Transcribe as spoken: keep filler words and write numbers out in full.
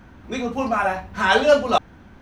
นี่คุณพูดมาอะไรหาเรื่องกูเหรอ